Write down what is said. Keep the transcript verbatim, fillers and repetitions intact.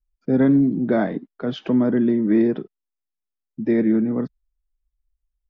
Serengai customarily wear their universal